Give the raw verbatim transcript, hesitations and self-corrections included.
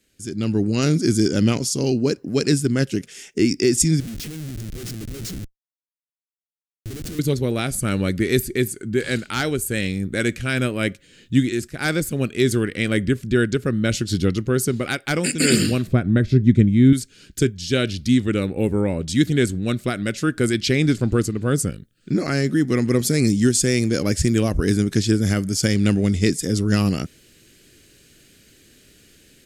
Is it number ones? Is it amount sold? What what is the metric? It, it seems to be changing. That's what we talked about last time. Like it's it's and I was saying that it kind of like you it's either someone is or it ain't. Like different there are different metrics to judge a person, but I, I don't think there's one flat metric you can use to judge diverdom overall. Do you think there's one flat metric? Because it changes from person to person. No, I agree, but but I'm saying you're saying that like Cyndi Lauper isn't because she doesn't have the same number one hits as Rihanna.